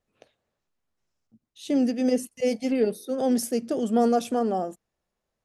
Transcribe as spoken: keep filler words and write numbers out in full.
Şimdi bir mesleğe giriyorsun. O meslekte uzmanlaşman lazım.